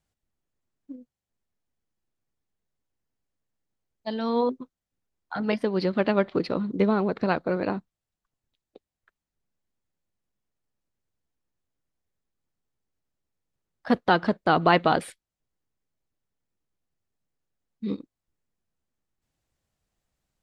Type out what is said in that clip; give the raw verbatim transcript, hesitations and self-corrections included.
चलो, अब मेरे से पूछो, फटाफट पूछो, दिमाग मत खराब करो मेरा। खत्ता खत्ता बाईपास। हम्म।